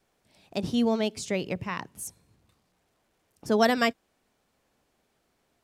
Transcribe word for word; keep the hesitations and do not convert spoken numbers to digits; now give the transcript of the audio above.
and he will make straight your paths. So what am I